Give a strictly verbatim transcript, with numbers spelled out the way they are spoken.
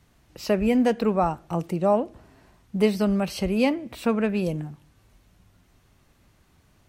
s'havien de trobar al Tirol, des d'on marxarien sobre Viena.